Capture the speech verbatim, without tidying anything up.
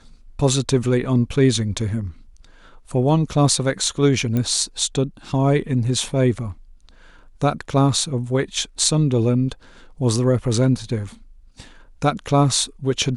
positively unpleasing to him, for one class of exclusionists stood high in his favour, that class of which Sunderland was the representative, that class which had